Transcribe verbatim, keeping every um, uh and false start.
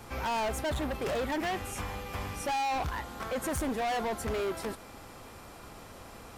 uh, especially with the eight hundreds. So it's just enjoyable to me to